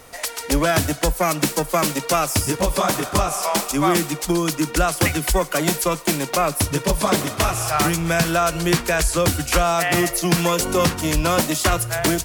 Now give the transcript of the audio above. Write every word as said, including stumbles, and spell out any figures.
The way they perform, they perform, they pass. They perform, they pass. The way they blow, they blast. What the fuck are you talking about? They perform, they pass. Bring man loud, make us up, we drag. No too much talking, not the shout.